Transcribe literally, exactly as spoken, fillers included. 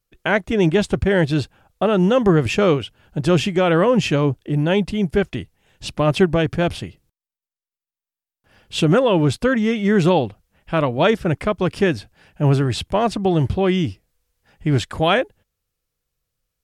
acting and guest appearances on a number of shows until she got her own show in nineteen fifty, sponsored by Pepsi. Sermillo was thirty-eight years old, had a wife and a couple of kids, and was a responsible employee. He was quiet,